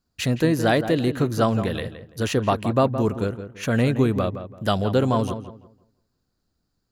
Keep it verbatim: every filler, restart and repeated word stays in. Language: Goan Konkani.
अशे थंय जायते लेखक जावन गेले, जशे बाकीबाब बोरकर, शणै गोंयबाब, दामोदर मावजो.